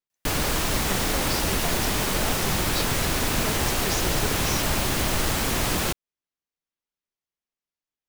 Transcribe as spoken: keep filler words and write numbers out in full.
La force est particulièrement de ces éditions.